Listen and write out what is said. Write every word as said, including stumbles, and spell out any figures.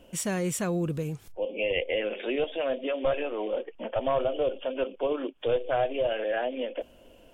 esa, esa urbe. Porque el río se metió en varios lugares. Estamos hablando del centro del pueblo, toda esa área de Daña,